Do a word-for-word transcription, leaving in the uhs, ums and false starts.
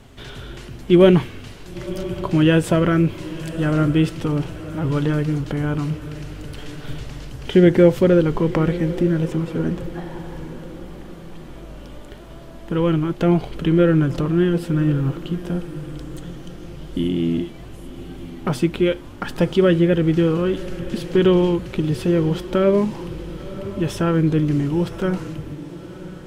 Y bueno, como ya sabrán, ya habrán visto la goleada que me pegaron. River quedó fuera de la Copa Argentina lastimosamente. Pero bueno, estamos primero en el torneo, eso nadie nos quita. Y así que hasta aquí va a llegar el video de hoy. Espero que les haya gustado. Ya saben, denle me gusta.